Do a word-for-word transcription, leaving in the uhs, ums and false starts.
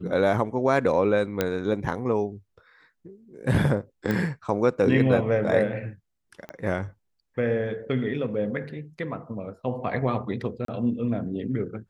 gọi là không có quá độ lên mà lên thẳng luôn. Không có tự Nhưng quyết mà định về đấy. về Dạ. về tôi nghĩ là về mấy cái cái mặt mà không phải khoa học kỹ thuật á, ông ông làm gì cũng được á.